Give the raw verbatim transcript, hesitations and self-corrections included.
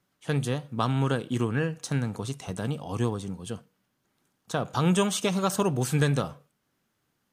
현재 만물의 이론을 찾는 것이 대단히 어려워지는 거죠. 자, 방정식의 해가 서로 모순된다.